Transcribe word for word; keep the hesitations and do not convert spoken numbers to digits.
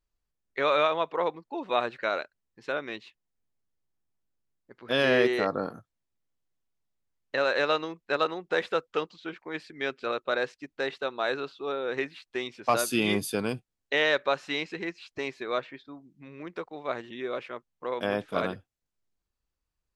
É é uma prova muito covarde, cara. Sinceramente. É É, porque cara. ela, ela não, ela não testa tanto os seus conhecimentos. Ela parece que testa mais a sua resistência, sabe? E Paciência, né? é, paciência e resistência. Eu acho isso muita covardia. Eu acho uma prova É, muito falha. cara.